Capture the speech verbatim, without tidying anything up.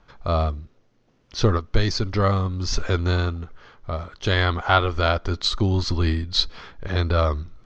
um, sort of bass and drums, and then uh, jam out of that that Schools leads. And um,